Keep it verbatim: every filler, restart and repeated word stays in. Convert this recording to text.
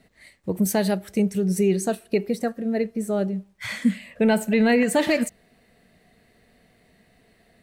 Vou começar já por te introduzir. Sabes porquê? Porque este é o primeiro episódio. O nosso primeiro... Sabes como é que...